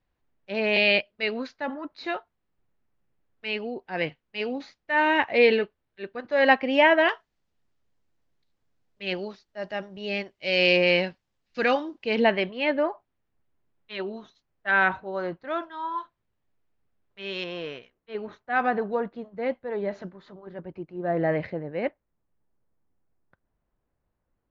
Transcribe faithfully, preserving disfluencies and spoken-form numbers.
Eh, me gusta mucho, me gu- a ver, me gusta el, el cuento de la criada, me gusta también eh, From, que es la de miedo, me gusta Juego de Tronos, me, me gustaba The Walking Dead, pero ya se puso muy repetitiva y la dejé de ver.